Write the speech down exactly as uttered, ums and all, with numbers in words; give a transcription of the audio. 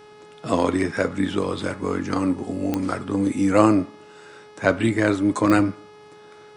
اهالی تبریز و آذربایجان و عموم مردم ایران تبریک عرض میکنم